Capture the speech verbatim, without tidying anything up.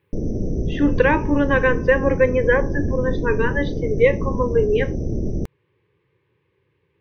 Ҫуртра пурӑнакансем организаци пурнӑҫлакан ӗҫсемпе кӑмӑллине